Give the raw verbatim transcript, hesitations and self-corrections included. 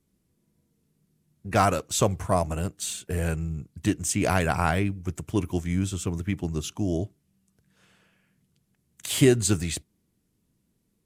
got a, some prominence and didn't see eye to eye with the political views of some of the people in the school. Kids of these